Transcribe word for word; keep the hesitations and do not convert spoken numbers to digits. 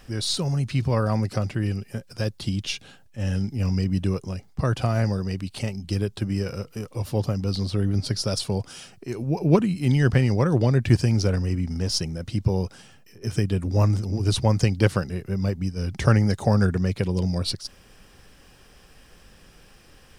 there's so many people around the country and, uh, that teach and, you know, maybe do it like part-time or maybe can't get it to be a, a full-time business or even successful. It, what, what do you, in your opinion, what are one or two things that are maybe missing that people, if they did one, this one thing different, it, it might be the turning the corner to make it a little more successful?